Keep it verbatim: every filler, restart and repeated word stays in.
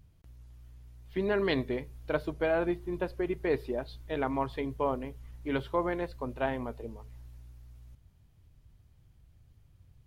Finalmente, tras superar distintas peripecias, el amor se impone y los jóvenes contraen matrimonio.